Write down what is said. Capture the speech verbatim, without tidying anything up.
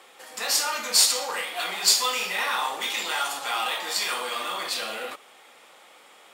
That's not a good story. I mean, it's funny now. We can laugh about it because, you know, we all know each other.